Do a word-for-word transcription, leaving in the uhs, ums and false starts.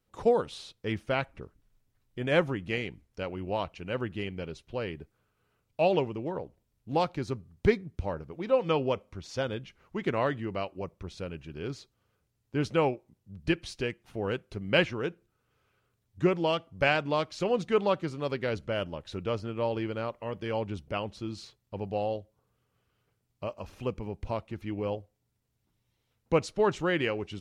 course, a factor in every game that we watch and every game that is played all over the world. Luck is a big part of it. We don't know what percentage. We can argue about what percentage it is. There's no dipstick for it to measure it. Good luck, bad luck. Someone's good luck is another guy's bad luck. So doesn't it all even out? Aren't they all just bounces of a ball? A, a flip of a puck, if you will. But sports radio, which is